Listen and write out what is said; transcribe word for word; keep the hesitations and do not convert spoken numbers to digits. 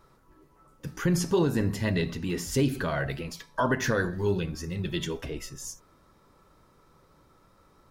The principle is intended to be a safeguard against arbitrary rulings in individual cases.